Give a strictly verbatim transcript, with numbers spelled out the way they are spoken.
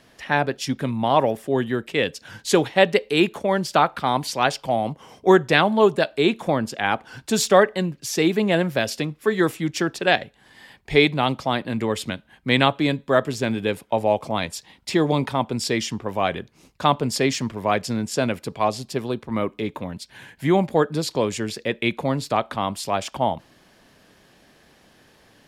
habits you can model for your kids. So head to acorns.com slash calm or download the Acorns app to start in saving and investing for your future today. Paid non-client endorsement. May not be representative of all clients. Tier one compensation provided. Compensation provides an incentive to positively promote Acorns. View important disclosures at acorns.com slash calm.